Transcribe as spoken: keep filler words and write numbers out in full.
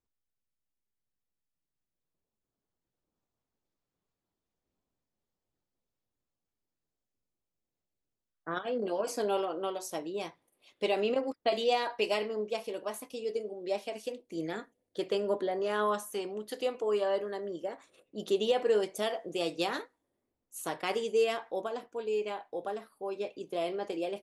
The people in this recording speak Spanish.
Ay, no, eso no lo, no lo sabía. Pero a mí me gustaría pegarme un viaje. Lo que pasa es que yo tengo un viaje a Argentina que tengo planeado hace mucho tiempo. Voy a ver una amiga y quería aprovechar de allá, sacar ideas o para las poleras o para las joyas y traer materiales